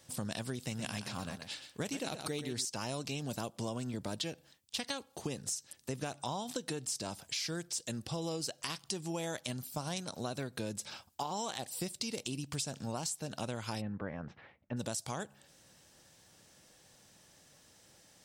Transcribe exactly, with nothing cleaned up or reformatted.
from everything iconic. Ready to upgrade your style game without blowing your budget? Check out Quince. They've got all the good stuff, shirts and polos, activewear, and fine leather goods, all at fifty to eighty percent less than other high-end brands. And the best part?